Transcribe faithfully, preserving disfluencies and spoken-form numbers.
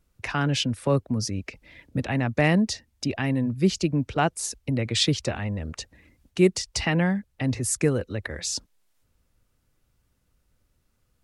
afrikanischen Folkmusik mit einer Band, die einen wichtigen Platz in der Geschichte einnimmt. Gid Tanner and his Skillet Lickers.